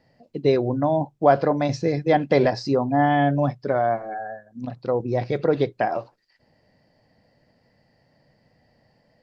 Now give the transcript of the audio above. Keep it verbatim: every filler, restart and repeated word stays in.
de unos cuatro meses de antelación a nuestra, nuestro viaje proyectado.